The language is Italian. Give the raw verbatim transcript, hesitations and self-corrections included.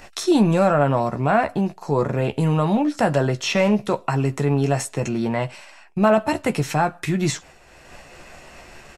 Chi ignora la norma incorre in una multa dalle cento alle tremila sterline, ma la parte che fa più discutere